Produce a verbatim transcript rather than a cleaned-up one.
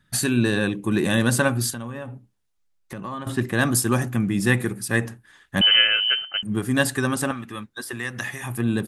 نفس ال- الكل يعني مثلا في الثانويه كان اه نفس الكلام، بس الواحد كان بيذاكر في ساعتها يعني. بيبقى في ناس كده مثلا بتبقى من الناس اللي هي الدحيحه في ال-